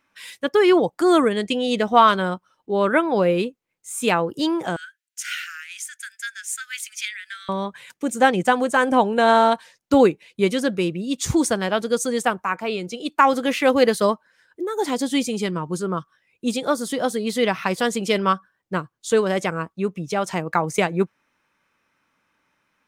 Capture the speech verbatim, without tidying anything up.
那对于我个人的定义的话呢，我认为小婴儿才是真正的社会新鲜人哦，不知道你赞不赞同呢？对，也就是 baby 一出生来到这个世界上，打开眼睛一到这个社会的时候，那个才是最新鲜嘛，不是吗？已经二十岁、二十一岁了，还算新鲜吗？那所以我才讲啊，有比较才有高下，有